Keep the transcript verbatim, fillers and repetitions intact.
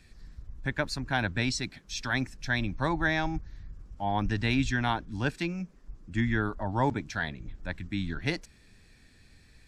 pick up some kind of basic strength training program. On the days you're not lifting, do your aerobic training. That could be your HIIT.